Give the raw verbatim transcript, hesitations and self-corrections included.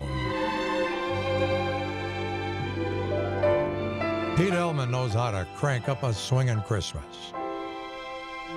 Pete Elman knows how to crank up a swinging Christmas.